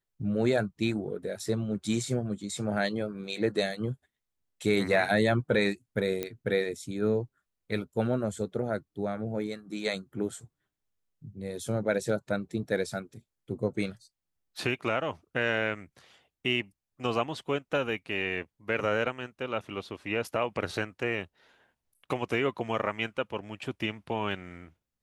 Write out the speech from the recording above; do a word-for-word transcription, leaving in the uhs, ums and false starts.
muy antiguos, de hace muchísimos, muchísimos años, miles de años, que ya Ujú. hayan pre- pre- predecido el cómo nosotros actuamos hoy en día incluso. Eso me parece bastante interesante. ¿Tú qué opinas? Sí, claro. Em, y nos damos cuenta de que verdaderamente la filosofía ha estado presente, como te digo, como herramienta por mucho tiempo en,